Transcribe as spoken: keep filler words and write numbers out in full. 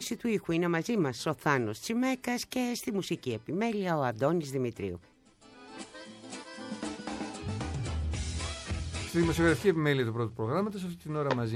του ήχου είναι μαζί μας ο Θάνος Τσιμέκας και στη μουσική επιμέλεια ο Αντώνης Δημητρίου. Στη δημοσιογραφική επιμέλεια του πρώτου προγράμματος αυτή την ώρα μαζί